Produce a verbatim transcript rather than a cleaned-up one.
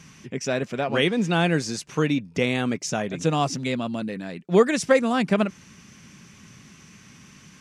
Excited for that one. Ravens-Niners is pretty damn exciting. It's an awesome game on Monday night. We're going to spray the line coming up.